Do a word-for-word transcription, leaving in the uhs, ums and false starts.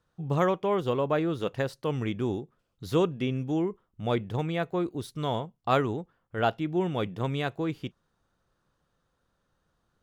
ভাৰতৰ জলবায়ু যথেষ্ট মৃদু, য'ত দিনবোৰ মধ্যমীয়াকৈ উষ্ণ আৰু ৰাতিবোৰ মধ্যমীয়াকৈ শীতল।